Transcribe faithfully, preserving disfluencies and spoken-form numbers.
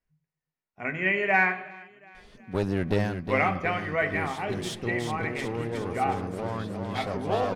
I don't need any of that. Whether Dan, but I'm telling you right now, I would stay on it and keep his job.